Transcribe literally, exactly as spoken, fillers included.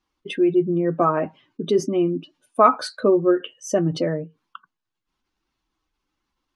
situated nearby, which is named Fox Covert Cemetery.